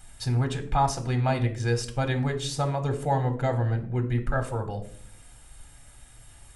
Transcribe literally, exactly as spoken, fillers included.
in which it possibly might exist, but in which some other form of government would be preferable.